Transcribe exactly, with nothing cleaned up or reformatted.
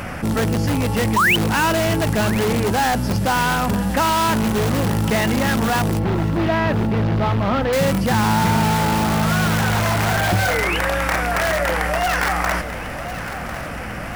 Fricassee and chicken noodle out in the country, that's the style. Cock-a-doodle, candy and apple strudel, sweet as a kiss from a honey child.